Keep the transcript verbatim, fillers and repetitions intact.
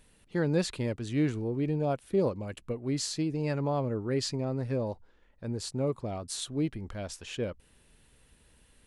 Here in this camp, as usual, we do not feel it much, but we see the anemometer racing on the hill and the snow clouds sweeping past the ship.